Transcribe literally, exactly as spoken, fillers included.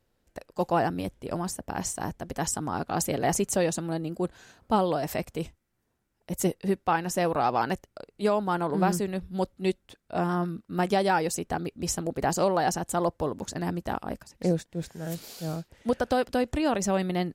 koko ajan miettii omassa päässä, että pitäisi samaan aikaan siellä. Ja sitten se on jo semmoinen niin kuin palloefekti, että se hyppää aina seuraavaan. Että joo, mä oon ollut mm. väsynyt, mutta nyt ähm, mä jajaan jo sitä, missä mun pitäisi olla, ja sä et saa loppujen lopuksi enää mitään aikaiseksi. Just, just näin, joo. Mutta toi, toi priorisoiminen